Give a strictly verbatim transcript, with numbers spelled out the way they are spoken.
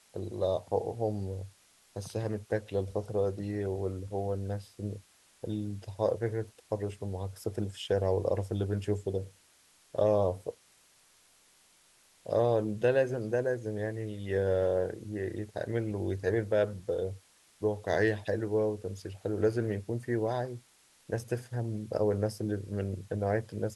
اللي حقوقهم حسها متاكلة الفترة دي، واللي هو الناس التح... فكرة التحرش والمعاكسات اللي في الشارع والقرف اللي بنشوفه ده. اه ف... اه ده لازم ده لازم يعني ي... ي- يتعمل، ويتعمل بقى ب... بواقعية حلوة وتمثيل حلو. لازم يكون في وعي، ناس تفهم، أو الناس اللي من نوعية الناس